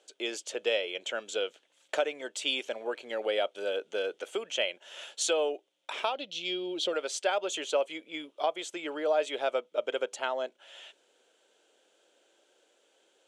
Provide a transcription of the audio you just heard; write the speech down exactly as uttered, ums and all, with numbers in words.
is today in terms of cutting your teeth and working your way up the, the, the food chain. So how did you sort of establish yourself? You, you obviously you realize you have a, a bit of a talent.